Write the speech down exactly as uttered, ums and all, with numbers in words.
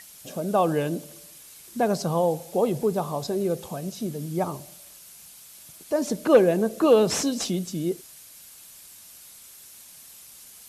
传道人，那个时候国语部就好像一个团契的一样，但是个人呢各司其职。